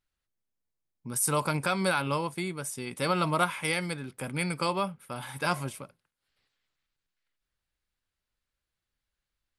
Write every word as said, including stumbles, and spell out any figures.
بس لو كان كمل على اللي هو فيه، بس تقريبا لما راح يعمل الكارنيه نقابة فاتقفش بقى.